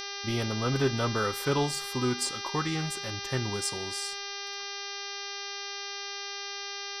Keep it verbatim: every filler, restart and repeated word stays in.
be an unlimited number of fiddles, flutes, accordions, and tin whistles.